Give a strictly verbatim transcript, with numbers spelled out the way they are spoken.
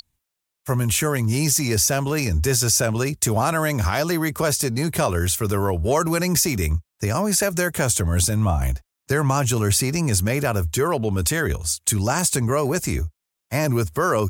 From ensuring easy assembly and disassembly to honoring highly requested new colors for their award-winning seating, they always have their customers in mind. Their modular seating is made out of durable materials to last and grow with you. And with Burrow,